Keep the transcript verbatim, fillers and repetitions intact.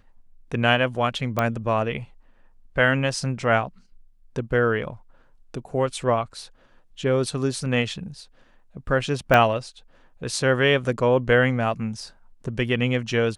The night of watching by the body, barrenness and drought, the burial, the quartz rocks, Joe's hallucinations, a precious ballast, a survey of the gold-bearing mountains, the beginning of Joe's